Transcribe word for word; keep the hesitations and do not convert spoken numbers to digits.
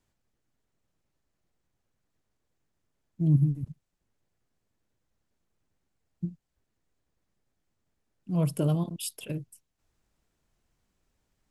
Hı hı. Ortalama olmuştur, evet.